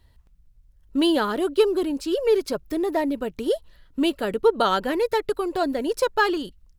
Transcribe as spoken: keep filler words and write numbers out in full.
మీ ఆరోగ్యం గురించి మీరు చెప్తున్న దాన్ని బట్టి, మీ కడుపు బాగానే తట్టుకుంటోందని చెప్పాలి.